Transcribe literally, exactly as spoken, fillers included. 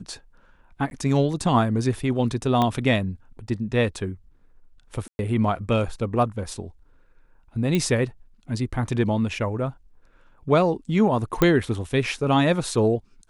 acting all the time as if he wanted to laugh again, but didn't dare to, for fear he might burst a blood vessel. And then he said, as he patted him on the shoulder, "Well, you are the queerest little fish that I ever saw,